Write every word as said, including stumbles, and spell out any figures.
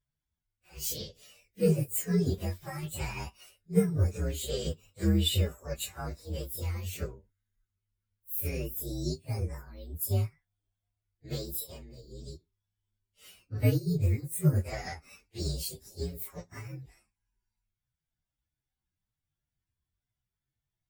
可是为了村里的发展，那么多事都是或朝廷的家属，自己一个老人家，没钱没力，唯一能做的便是听从安排。